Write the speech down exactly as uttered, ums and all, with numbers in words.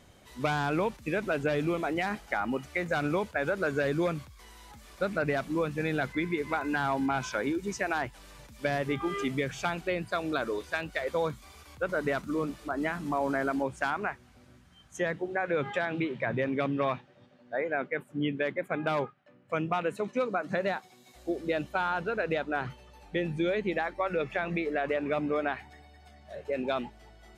Và lốp thì rất là dày luôn bạn nhá. Cả một cái dàn lốp này rất là dày luôn, rất là đẹp luôn. Cho nên là quý vị các bạn nào mà sở hữu chiếc xe này về thì cũng chỉ việc sang tên xong là đổ xăng chạy thôi. Rất là đẹp luôn bạn nhá. Màu này là màu xám này. Xe cũng đã được trang bị cả đèn gầm rồi. Đấy là cái nhìn về cái phần đầu. Phần ba đợt sốc trước bạn thấy đấy ạ. Cụm đèn pha rất là đẹp này. Bên dưới thì đã có được trang bị là đèn gầm rồi này. Đấy, đèn gầm.